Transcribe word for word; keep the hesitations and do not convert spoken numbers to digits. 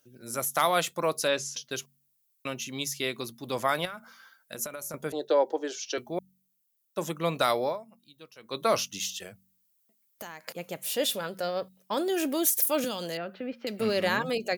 zastałaś proces, czy też ci misję jego zbudowania. Zaraz nam pewnie to opowiesz w szczegółach. Jak to wyglądało i do czego doszliście? Tak, jak ja przyszłam, to on już był stworzony. Oczywiście były mhm. ramy i tak